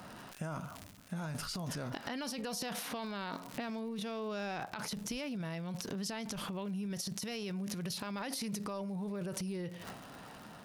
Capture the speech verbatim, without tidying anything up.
Ja, ja, interessant, ja. En als ik dan zeg van, uh, ja, maar hoezo uh, accepteer je mij? Want we zijn toch gewoon hier met z'n tweeën. Moeten we er samen uit zien te komen hoe we dat hier